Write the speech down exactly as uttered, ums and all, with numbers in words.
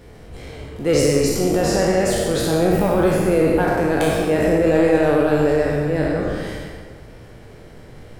desde distintas áreas, pues también favorece en parte la conciliación de la vida laboral y de familiar, ¿no?